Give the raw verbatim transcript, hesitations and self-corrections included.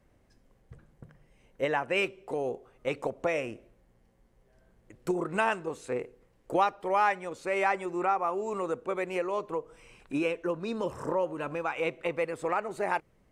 el ADECO, Ecopay, turnándose, cuatro años, seis años duraba uno, después venía el otro, y los mismos robos, el venezolano se